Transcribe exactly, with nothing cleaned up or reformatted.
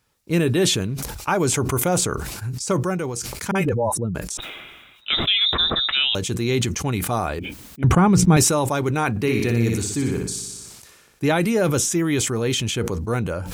In addition, I was her professor, so Brenda was kind of off limits. At the age of twenty-five, and promised myself I would not date any of the students. The idea of a serious relationship with Brenda